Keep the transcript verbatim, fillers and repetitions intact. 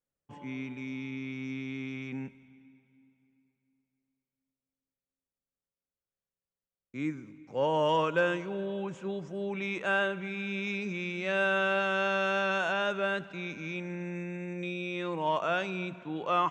إذ قال يوسف لأبيه يا أبت إني رأيت